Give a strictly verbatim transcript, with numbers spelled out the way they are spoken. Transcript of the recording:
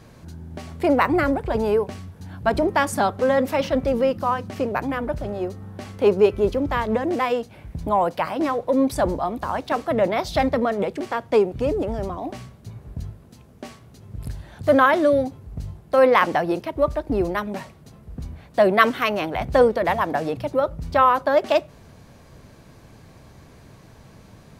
Phiên bản nam rất là nhiều. Và chúng ta search lên Fashion ti vi coi phiên bản nam rất là nhiều. Thì việc gì chúng ta đến đây ngồi cãi nhau um sùm ởm tỏi trong cái The Next Gentleman để chúng ta tìm kiếm những người mẫu. Tôi nói luôn, tôi làm đạo diễn catwalk rất nhiều năm rồi. Từ năm hai nghìn không trăm lẻ bốn tôi đã làm đạo diễn catwalk cho tới cái